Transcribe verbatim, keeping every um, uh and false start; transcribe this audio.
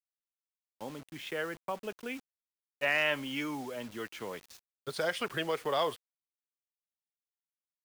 The moment you share it publicly, damn you and your choice. That's actually pretty much what I was